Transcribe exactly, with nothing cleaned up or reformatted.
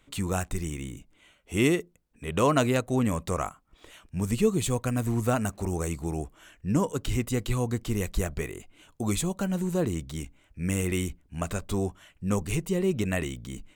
kiuga atiriri, he nĩ ndona gĩa kũnyotora. Mũthigĩ ũgĩcoka na thutha na kũrũga igũrũ, no ũkĩhĩtia kĩhonge kĩrĩa kĩa mbere, ũgĩcoka na thutha rĩngĩ, merĩ, matatũ, na ũkĩhĩtia rĩngĩ na rĩngĩ,